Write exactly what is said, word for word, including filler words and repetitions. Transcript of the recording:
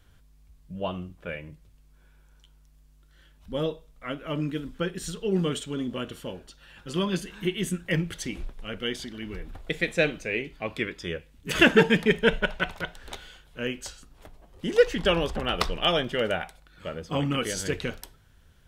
one thing. Well, I, I'm gonna. But this is almost winning by default. As long as it isn't empty, I basically win. If it's empty, I'll give it to you. Eight. You literally don't know what's coming out of this one. I'll enjoy that about this one. Oh no, it's a sticker.